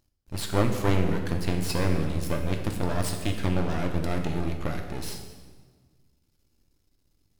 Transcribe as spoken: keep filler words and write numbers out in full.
The Scrum framework contains ceremonies that make the philosophy come alive in our daily practice.